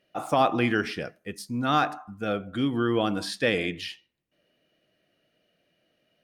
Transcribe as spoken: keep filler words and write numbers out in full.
thought leadership. It's not the guru on the stage